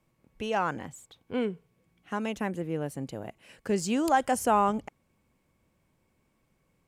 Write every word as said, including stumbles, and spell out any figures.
be honest. Mm. How many times have you listened to it? Because you like a song.